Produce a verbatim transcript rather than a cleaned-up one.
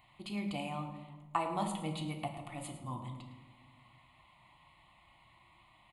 Dear Dale, I must mention it at the present moment.